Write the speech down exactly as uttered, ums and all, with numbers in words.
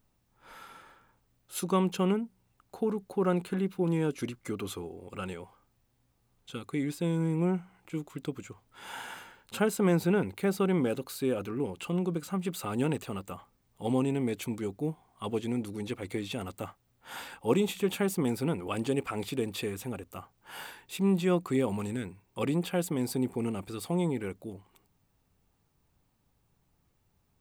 수감처는 코르코란 캘리포니아 주립교도소라네요. 자, 그 일생을 쭉 훑어보죠. 찰스 맨슨은 캐서린 매덕스의 아들로 천구백삼십사 년에 태어났다. 어머니는 매춘부였고 아버지는 누구인지 밝혀지지 않았다. 어린 시절 찰스 맨슨은 완전히 방치된 채 생활했다. 심지어 그의 어머니는 어린 찰스 맨슨이 보는 앞에서 성행위를 했고